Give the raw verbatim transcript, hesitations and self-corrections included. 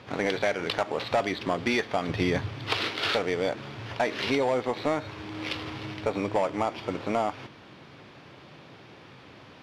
I think I just added a couple of stubbies to my beer fund here. It's got to be about eight kilos or so. Doesn't look like much, but it's enough.